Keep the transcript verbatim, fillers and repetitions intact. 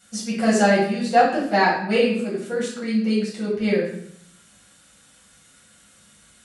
It's because I have used up the fat waiting for the first green things to appear.